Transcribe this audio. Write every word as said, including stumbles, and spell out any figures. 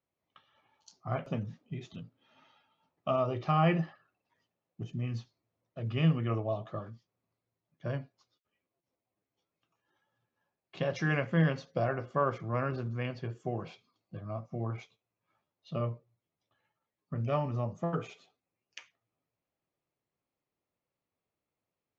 All right, then, Houston. Uh, they tied, which means, again, we go to the wild card. Okay. Catcher interference, batter to first. Runners advance if forced. They're not forced. So Rendon is on first.